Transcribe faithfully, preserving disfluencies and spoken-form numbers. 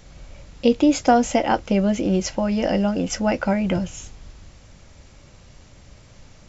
eighty stalls set up tables in its foyer along its wide corridors